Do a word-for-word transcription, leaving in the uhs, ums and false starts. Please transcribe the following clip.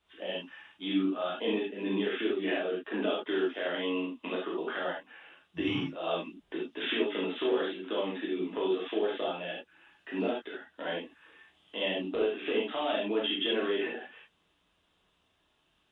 and you uh, in, in the near field you have a conductor carrying electrical current. The, um, the the field from the source is going to impose a force on that conductor, right? And but at the same time, once you generate